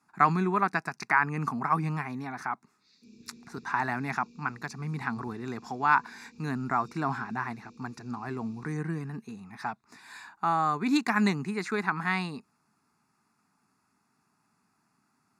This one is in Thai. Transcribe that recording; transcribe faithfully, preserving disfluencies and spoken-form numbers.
เราไม่รู้ว่าเราจะจัดการเงินของเรายังไงเนี่ยแหละครับสุดท้ายแล้วเนี่ยครับมันก็จะไม่มีทางรวยได้เลยเพราะว่าเงินเราที่เราหาได้นะครับมันจะน้อยลงเรื่อยๆนั่นเองนะครับวิธีการหนึ่งที่จะช่วยทำให้